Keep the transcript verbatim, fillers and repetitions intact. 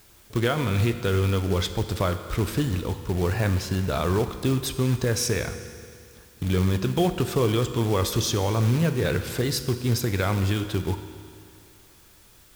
Programmen hittar du under vår Spotify-profil och på vår hemsida rockdudes punkt se. Glöm inte bort att följa oss på våra sociala medier, Facebook, Instagram, YouTube och